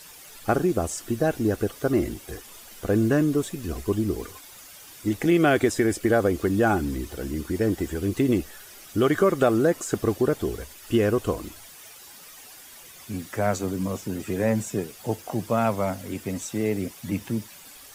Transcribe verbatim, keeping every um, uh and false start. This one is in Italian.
arriva a sfidarli apertamente, prendendosi gioco di loro. Il clima che si respirava in quegli anni tra gli inquirenti fiorentini lo ricorda l'ex procuratore Piero Toni. Il caso del mostro di Firenze occupava i pensieri di tutti